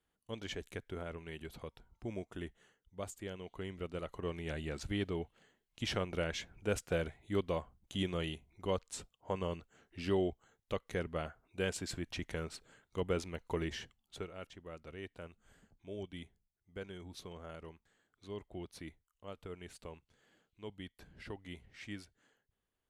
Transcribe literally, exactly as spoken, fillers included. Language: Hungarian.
Andris egy kettő három négy öt hat, Pumukli, Bastiano Coimbra de la Coroniaihez védó, Kis András, Dester, Joda, Kínai, Gac, Hanan, Zsó, Takkerbá, Dancy Sweet Chickens, Gabez McCollish, Sir Archibald a réten, Módi, Benő huszonhárom, Zorkóci, Alternistom, Nobit, Sogi, Siz,